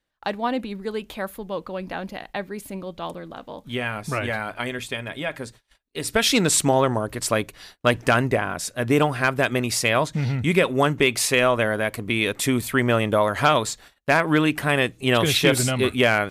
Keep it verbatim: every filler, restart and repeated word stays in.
I'd want to be really careful about going down to every single dollar level. Yes, right. yeah, I understand that. Yeah, because especially in the smaller markets like like Dundas, uh, they don't have that many sales. Mm-hmm. You get one big sale there that could be a two, three million dollar house. That really kind of you know shifts. It, yeah.